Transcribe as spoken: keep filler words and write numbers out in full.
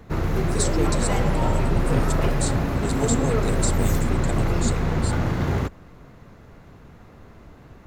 The strait is uncommon in invertebrates and is most likely explained through chemical signals.